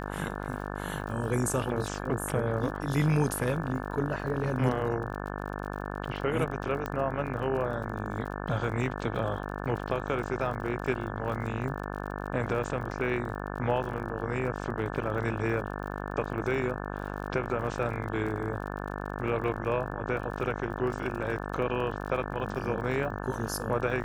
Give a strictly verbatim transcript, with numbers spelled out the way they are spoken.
هو اغاني صاخبه بس بس بس كنت ليه ليه المود، فاهم؟ ليه كل حاجه ليها المود ما بتاعها. هو الفكرة في ترافيس نوعا ما ان هو يعني اغانيه بتبقى مبتكرة زيادة عن بقية المغنيين. يعني انت مثلا بتلاقي معظم الاغنية في بقية الاغاني اللي هي التقليدية تبدأ مثلا ب بلا بلا بلا، وده يحط لك الجزء اللي هيتكرر ثلاث مرات في الأغنية، كورس اه وده هي